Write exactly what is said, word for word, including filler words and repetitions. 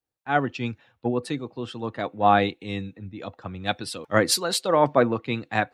averaging, but we'll take a closer look at why in, in the upcoming episode. All right, so let's start off by looking at